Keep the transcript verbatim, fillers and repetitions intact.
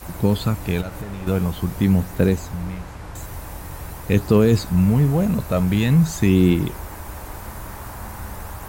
cosa que él ha tenido en los últimos tres meses. Esto es muy bueno también si